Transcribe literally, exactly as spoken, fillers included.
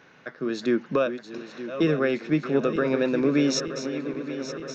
who is Duke, but either way, it could be cool to bring him in the movies.